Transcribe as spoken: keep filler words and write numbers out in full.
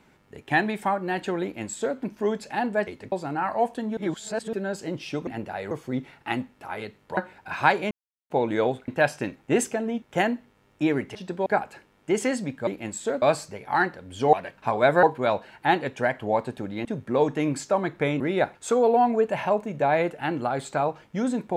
They can be found naturally in certain fruits and vegetables and are often used as sweeteners in sugar and dairy-free and diet products. A high in polyol intestine. This can lead can irritate the gut. This is because in certain they aren't absorbed, however, well and attract water to the into bloating, stomach pain, diarrhea. So along with a healthy diet and lifestyle, using